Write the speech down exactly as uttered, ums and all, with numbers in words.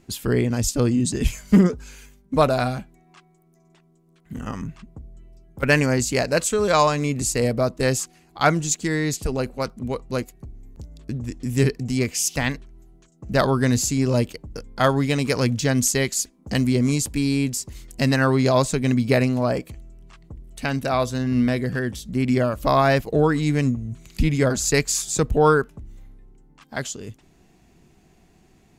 It's free and I still use it. But, uh, um, but anyways, yeah, that's really all I need to say about this. I'm just curious to like what, what, like the, the, the extent that we're going to see. Like, are we going to get like Gen six NVMe speeds? And then are we also going to be getting like ten thousand megahertz D D R five or even D D R six support? Actually,